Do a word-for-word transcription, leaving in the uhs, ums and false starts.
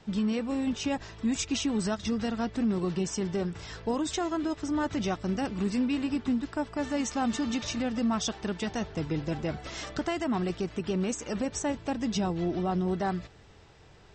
Гине боюнча үч киши узак жылдарга түрмөгө кесилди. Орус чалгындоо кызматы жакында Грузин бийлиги Түндүк Кавказда исламчыл жикчилерди машыктырып жатат деп билдирди. Кытайда мамлекеттик эмес веб-сайттарды жабуу уланууда.